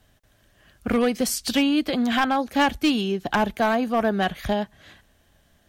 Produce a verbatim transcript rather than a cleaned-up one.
Roedd y stryd yng nghanol Caerdydd ar gau fore Mercher